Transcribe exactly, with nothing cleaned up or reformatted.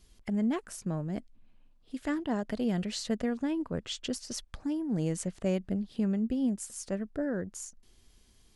And the next moment, he found out that he understood their language just as plainly as if they had been human beings instead of birds.